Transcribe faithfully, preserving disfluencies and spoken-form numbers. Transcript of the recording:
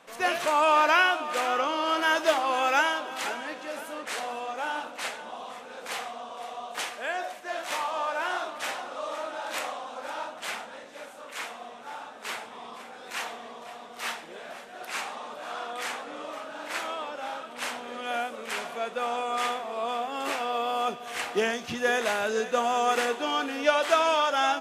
افتخارم دارا ندارم همه که سکارم افتخارم دارا ندارم همه که سکارم افتخارم فدا یک دل از دار دنیا دارم